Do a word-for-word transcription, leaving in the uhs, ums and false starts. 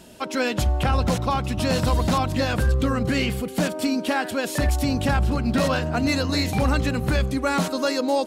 Cartridge, calico cartridges are a God's gift. During beef with fifteen cats where sixteen caps wouldn't do it. I need at least one hundred fifty rounds to lay them all